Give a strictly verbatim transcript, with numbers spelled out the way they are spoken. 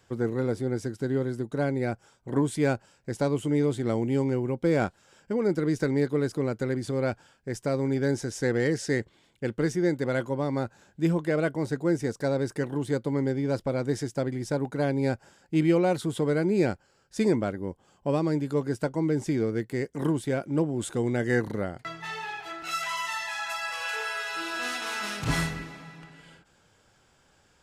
de Relaciones Exteriores de Ucrania, Rusia, Estados Unidos y la Unión Europea. En una entrevista el miércoles con la televisora estadounidense C B S, el presidente Barack Obama dijo que habrá consecuencias cada vez que Rusia tome medidas para desestabilizar Ucrania y violar su soberanía. Sin embargo, Obama indicó que está convencido de que Rusia no busca una guerra.